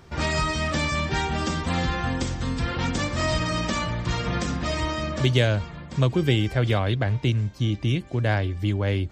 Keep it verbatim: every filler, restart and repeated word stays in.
Bây giờ, mời quý vị theo dõi bản tin chi tiết của đài vê o a.